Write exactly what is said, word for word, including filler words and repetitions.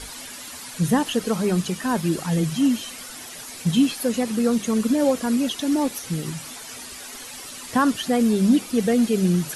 Zawsze trochę ją ciekawił, ale dziś, dziś coś jakby ją ciągnęło tam jeszcze mocniej. Tam przynajmniej nikt nie będzie mi nic